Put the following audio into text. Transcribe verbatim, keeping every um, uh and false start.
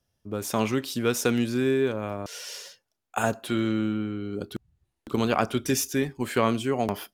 Bah, c'est un jeu qui va s'amuser à à te à te comment dire? À te tester au fur et à mesure en f